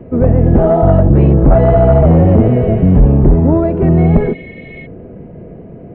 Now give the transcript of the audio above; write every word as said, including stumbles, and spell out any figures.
Lord, we pray.